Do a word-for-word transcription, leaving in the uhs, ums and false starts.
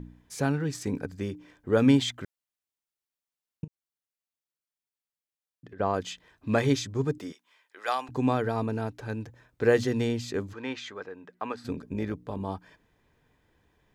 ꯁꯥꯟꯅꯔꯣꯏꯁꯤꯡ ꯑꯗꯨꯗꯤ ꯔꯃꯦꯁ ꯔꯥꯖ, ꯃꯍꯦꯁ ꯚꯨꯄꯇꯤ, ꯔꯥꯝꯀꯨꯃꯥꯔ ꯔꯥꯃꯥꯅꯥꯊꯟ, ꯄ꯭ꯔꯖꯅꯦꯁ ꯒꯨꯟꯅꯦꯁ꯭ꯋꯔꯟ ꯑꯃꯁꯨꯡ ꯅꯤꯔꯨꯄꯃꯥ